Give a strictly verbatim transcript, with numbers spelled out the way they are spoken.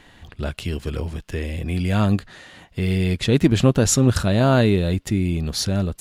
להכיר ולאהוב את ניל יאנג. כשהייתי בשנות ה-עשרים לחיי, הייתי נוסע